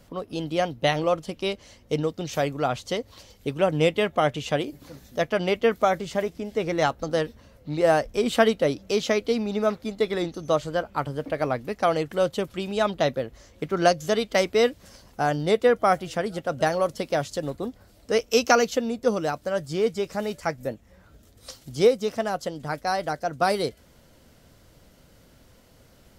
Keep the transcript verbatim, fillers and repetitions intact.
কোনো ইন্ডিয়ান ব্যাঙ্গালোর থেকে এই নতুন শাড়িগুলো আসছে, এগুলো নেটের পার্টি শাড়ি। তো একটা নেটের পার্টি শাড়ি কিনতে গেলে আপনাদের এই শাড়িটাই এই শাড়িটাই মিনিমাম কিনতে গেলে কিন্তু দশ হাজার আট হাজার টাকা লাগবে, কারণ এগুলো হচ্ছে প্রিমিয়াম টাইপের, একটু লাক্সারি টাইপের নেটের পার্টি শাড়ি, যেটা ব্যাঙ্গালোর থেকে আসছে নতুন। তো এই কালেকশন নিতে হলে আপনারা যে যেখানেই থাকবেন, যে যেখানে আছেন, ঢাকায়, ঢাকার বাইরে,